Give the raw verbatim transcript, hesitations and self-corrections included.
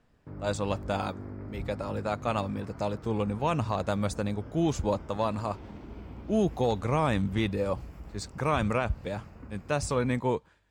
taisi olla tää, mikä tää oli tää kanava, miltä tää oli tullut, niin vanhaa tämmöstä niinku kuusi vuotta vanha U K Grime-video, siis Grime-räppiä. Niin tässä oli niinku